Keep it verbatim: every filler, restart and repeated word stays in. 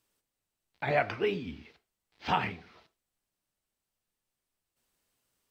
I agree. Fine.